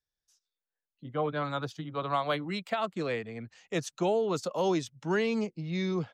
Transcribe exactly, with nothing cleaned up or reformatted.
You go down another street, you go the wrong way, recalculating. And its goal was to always bring you